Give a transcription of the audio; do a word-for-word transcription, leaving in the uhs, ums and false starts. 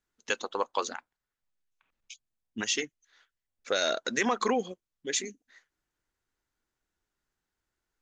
دي تعتبر قزع. ماشي، فدي مكروهه. ماشي.